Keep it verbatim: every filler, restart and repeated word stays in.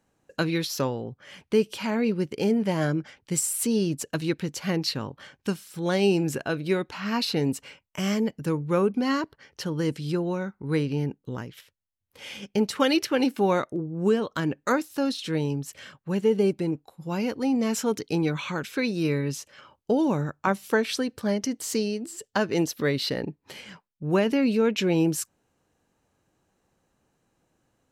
of your soul. They carry within them the seeds of your potential, the flames of your passions, and the roadmap to live your radiant life. In twenty twenty-four, we'll unearth those dreams, whether they've been quietly nestled in your heart for years or are freshly planted seeds of inspiration. Whether your dreams